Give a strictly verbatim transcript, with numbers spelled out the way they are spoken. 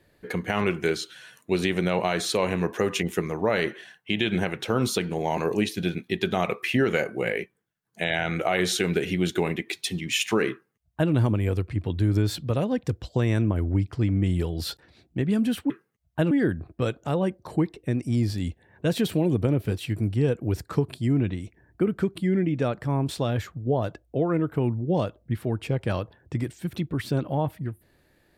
compounded this was, even though I saw him approaching from the right, he didn't have a turn signal on, or at least it didn't, it did not appear that way. And I assumed that he was going to continue straight. I don't know how many other people do this, but I like to plan my weekly meals. Maybe I'm just I'm weird, but I like quick and easy. That's just one of the benefits you can get with CookUnity. Go to cookunity.com slash what or enter code what before checkout to get fifty percent off your